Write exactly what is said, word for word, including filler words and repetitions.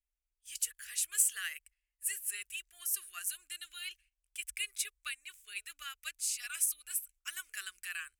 یہ چھ خشمس لایق ز ذٲتی پونسہٕ وۄزُم دنہٕ وٲلۍ کتھ کٔنۍ چھ پننہ فٲیدٕ باپتھ شرح سودس الم گلم کران۔